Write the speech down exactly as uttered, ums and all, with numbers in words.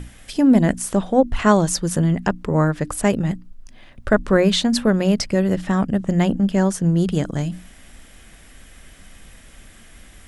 few minutes, the whole palace was in an uproar of excitement. Preparations were made to go to the Fountain of the Nightingales immediately.